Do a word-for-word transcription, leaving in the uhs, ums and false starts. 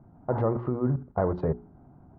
Junk food, I would say